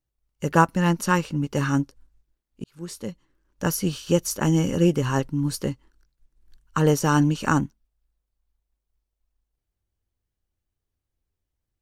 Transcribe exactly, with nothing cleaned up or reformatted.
Er gab mir ein Zeichen mit der Hand. Ich wusste, dass ich jetzt eine Rede halten musste. Alle sahen mich an.